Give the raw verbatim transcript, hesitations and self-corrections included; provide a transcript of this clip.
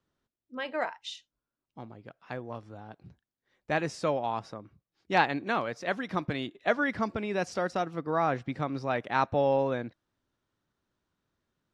my garage. Oh my God. I love that. That is so awesome. Yeah. And no, it's every company, every company that starts out of a garage becomes like Apple and